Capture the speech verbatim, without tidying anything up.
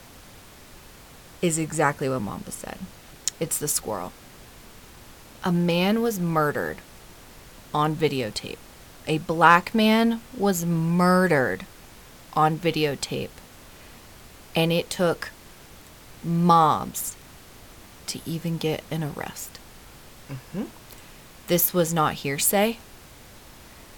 is exactly what Mamba said. It's the squirrel. A man was murdered on videotape. A black man was murdered on videotape. And it took mobs to even get an arrest. Mm-hmm. This was not hearsay.